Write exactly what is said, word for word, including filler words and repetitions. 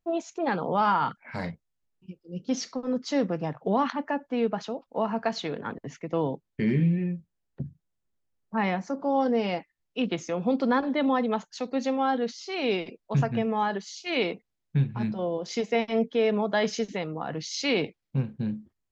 に好きなのは、はい。えっとメキシコの中部にあるオアハカっていう場所、オアハカ州なんですけど、ええ、はい、あそこね、いいですよ。本当何でもあります。食事もあるし、おうんうん、酒もあるし、うんうん、あと自然系も大自然もあるし、うんうん。